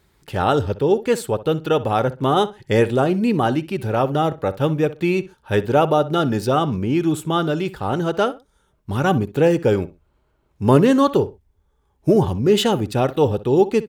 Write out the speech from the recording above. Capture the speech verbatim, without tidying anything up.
ખ્યાલ હતો કે સ્વતંત્ર ભારતમાં એરલાઇનની માલિકી ધરાવનાર પ્રથમ વ્યક્તિ હૈદરાબાદના નિઝામ મીર ઉસ્માન અલી ખાન હતા? મારા મિત્રએ કહ્યું, મને નહોતો. હું હંમેશા વિચારતો હતો કે